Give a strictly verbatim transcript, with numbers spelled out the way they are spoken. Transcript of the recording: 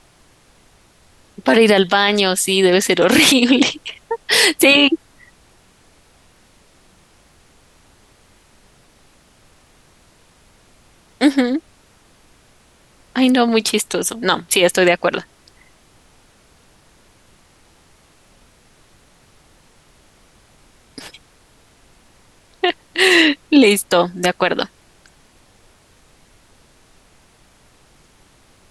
Para ir al baño, sí, debe ser horrible. Sí, ujú. Ay, no, muy chistoso. No, sí, estoy de acuerdo. Listo, de acuerdo.